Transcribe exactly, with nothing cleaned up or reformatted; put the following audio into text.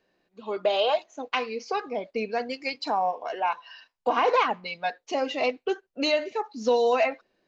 hồi bé ấy, xong anh ấy suốt ngày tìm ra những cái trò gọi là quái đản để mà trêu cho em tức điên khóc rồi em